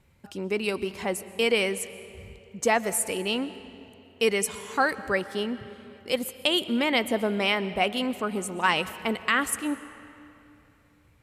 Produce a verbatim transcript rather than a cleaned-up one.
fucking video because it is devastating. It is heartbreaking. It is eight minutes of a man begging for his life and asking